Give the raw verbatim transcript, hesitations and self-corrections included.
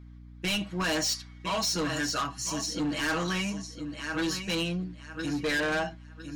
Bank West also has offices in Adelaide, Brisbane, Canberra,